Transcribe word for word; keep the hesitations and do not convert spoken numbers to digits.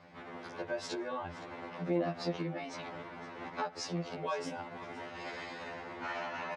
The best of your life. It's been absolutely amazing. Absolutely amazing. Why is that?